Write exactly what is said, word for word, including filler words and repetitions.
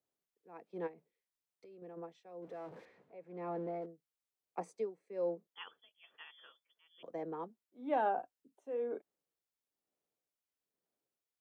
like, you know, demon on my shoulder every now and then. I still feel their mum. Yeah, so